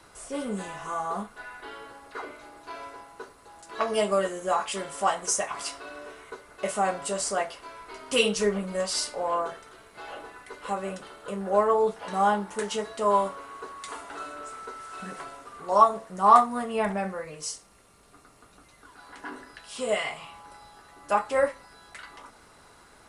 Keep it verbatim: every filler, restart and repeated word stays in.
Sydney, huh? I'm gonna go to the doctor and find this out. If I'm just like daydreaming this or having immortal, non-projectile, long, non-linear memories. Okay. Doctor?